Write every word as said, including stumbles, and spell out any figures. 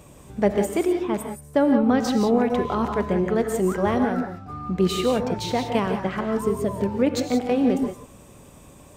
But the city has so much more to offer than glitz and glamour. Be sure to check out the houses of the rich and famous.